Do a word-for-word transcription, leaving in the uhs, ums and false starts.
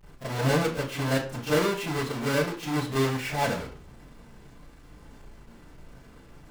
And the moment that she left the jail, she was aware that she was being shadowed.